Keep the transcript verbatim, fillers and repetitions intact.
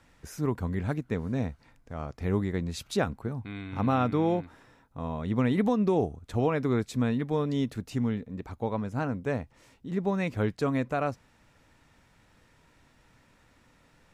스스로 경기를 하기 때문에 데려오기가 이제 쉽지 않고요. 음. 아마도 어, 이번에 일본도 저번에도 그렇지만 일본이 두 팀을 이제 바꿔가면서 하는데 일본의 결정에 따라